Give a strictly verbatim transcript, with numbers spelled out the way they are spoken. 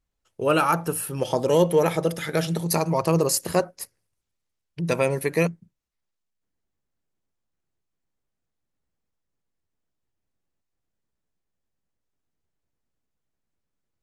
ولا قعدت في محاضرات ولا حضرت حاجه عشان تاخد ساعات معتمده، بس انت خدت. انت فاهم الفكره؟